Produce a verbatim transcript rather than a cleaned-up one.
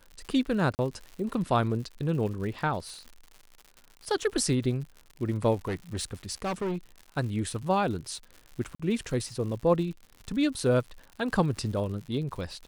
to keep an adult in confinement in an ordinary house. Such a proceeding would involve great risk of discovery and use of violence, which would leave traces on the body to be observed and commented on at the inquest.